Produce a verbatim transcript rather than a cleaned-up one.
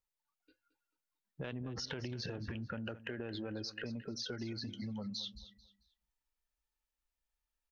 Animal studies have been conducted as well as clinical studies in humans.